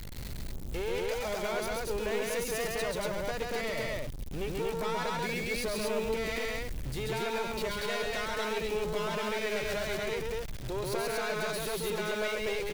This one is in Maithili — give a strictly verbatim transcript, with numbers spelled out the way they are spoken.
एक अगस्त उन्नीस सौ चौहत्तर के निकोबार द्वीप समूह के जिला मुख्यालय कार निकोबार में स्थित दोसर राजस्व जिला में